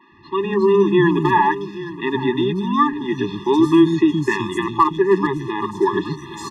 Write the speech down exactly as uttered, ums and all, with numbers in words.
Plenty of room here in the back, and if you need more, you just fold those seats down. You gotta pop the headrest down, of course.